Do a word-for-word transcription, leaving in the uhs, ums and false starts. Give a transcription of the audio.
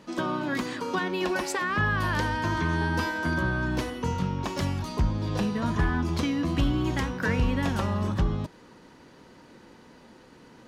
When you were sad, you don't have to be that great at all.